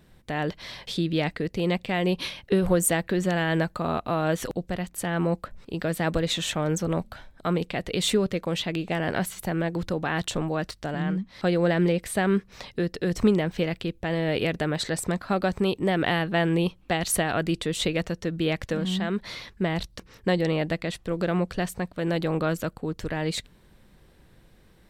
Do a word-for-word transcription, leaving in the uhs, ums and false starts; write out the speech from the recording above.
hívják őt énekelni. Ő hozzá közel állnak a, az operettszámok igazából, és a sanzonok, amiket, és jótékonysági gálán azt hiszem meg utóbb Ácson volt talán, mm. ha jól emlékszem, őt, őt mindenféleképpen érdemes lesz meghallgatni, nem elvenni persze a dicsőséget a többiektől mm. sem, mert nagyon érdekes programok lesznek, vagy nagyon gazdag kulturális